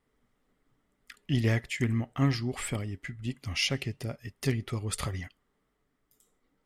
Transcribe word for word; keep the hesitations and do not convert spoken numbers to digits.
Il est actuellement un jour férié public dans chaque État et territoire australien.